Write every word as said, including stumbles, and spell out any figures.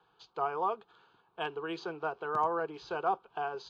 dialog. And the reason that they're already set up as